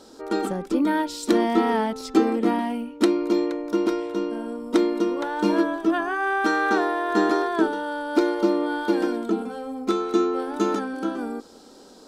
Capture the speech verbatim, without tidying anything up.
co ti našle, ačku daj.